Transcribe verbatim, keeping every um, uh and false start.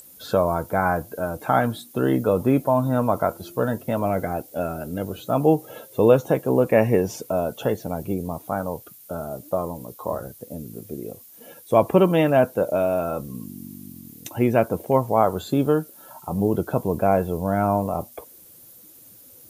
So I got uh, times three, go deep on him. I got the sprinter cam, and I got uh, never stumble. So let's take a look at his uh, traits, and I'll give you my final uh, thought on the card at the end of the video. So I put him in at the, um, he's at the fourth wide receiver. I moved a couple of guys around. I